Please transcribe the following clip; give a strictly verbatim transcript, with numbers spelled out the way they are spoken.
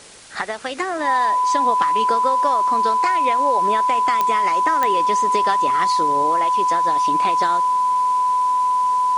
好的，回到了生活法律 Go Go Go 空中大人物，我们要带大家来到了，也就是最高检察署来去找找邢太昭